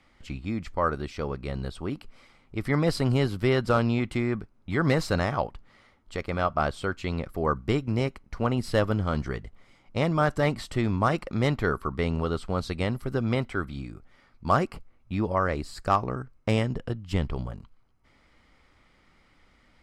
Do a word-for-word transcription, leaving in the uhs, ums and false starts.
A huge part of the show again this week. If you're missing his vids on YouTube, you're missing out. Check him out by searching for Big Nick twenty-seven hundred. And my thanks to Mike Minter for being with us once again for the Minterview. Mike, you are a scholar and a gentleman.